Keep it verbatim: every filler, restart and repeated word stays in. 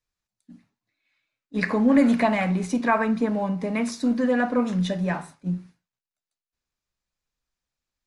Il comune di Canelli si trova in Piemonte, nel sud della provincia di Asti.